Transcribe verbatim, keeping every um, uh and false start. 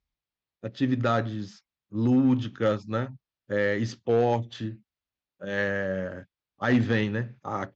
atividades lúdicas, né? É, esporte, é, aí vem, né? A